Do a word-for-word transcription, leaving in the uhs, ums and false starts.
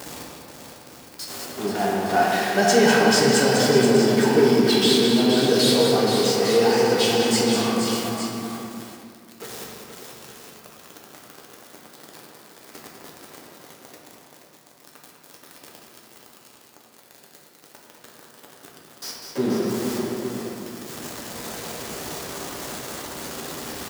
明白明白。那这一行现在会以会就是慢慢的受到一些 A I 的冲击吗？嗯。